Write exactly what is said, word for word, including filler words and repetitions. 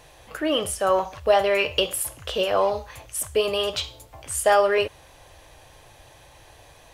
greens. So whether it's kale, spinach, celery,